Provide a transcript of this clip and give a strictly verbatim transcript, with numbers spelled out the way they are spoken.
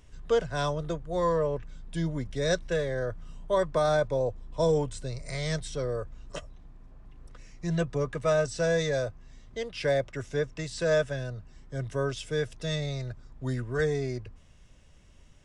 But how in the world do we get there? Our Bible holds the answer. In the book of Isaiah, in chapter fifty-seven, in verse fifteen, we read,